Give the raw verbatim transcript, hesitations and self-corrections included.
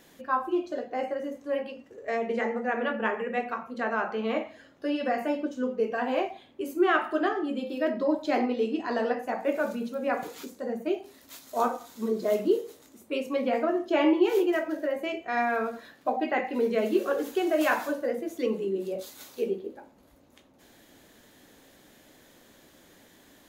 काफ़ी अच्छा लगता है। इस तरह से इस तरह की डिजाइन वगैरह में ना ब्रांडेड बैग काफ़ी ज़्यादा आते हैं, तो ये वैसा ही कुछ लुक देता है। इसमें आपको ना ये देखिएगा दो चैन मिलेगी अलग अलग सेपरेट, और बीच में भी आपको इस तरह से और मिल जाएगी, स्पेस मिल जाएगा। मतलब चैन नहीं है लेकिन आपको इस तरह से पॉकेट टाइप की मिल जाएगी, और इसके अंदर ही आपको इस तरह से स्लिंग दी हुई है, ये देखिएगा।